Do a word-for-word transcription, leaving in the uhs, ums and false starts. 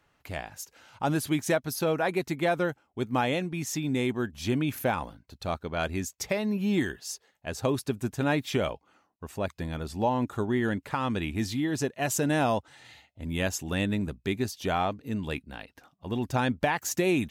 Cast. On this week's episode, I get together with my N B C neighbor Jimmy Fallon to talk about his ten years as host of The Tonight Show, reflecting on his long career in comedy, his years at S N L, and yes, landing the biggest job in late night. A little time backstage